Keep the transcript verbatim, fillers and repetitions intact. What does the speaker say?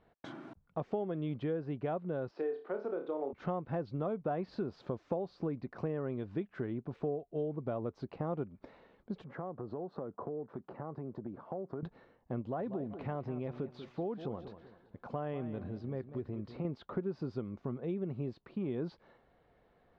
A former New Jersey governor says President Donald Trump has no basis for falsely declaring a victory before all the ballots are counted. Mister Trump has also called for counting to be halted and labelled counting efforts fraudulent, a claim that has met with intense criticism from even his peers.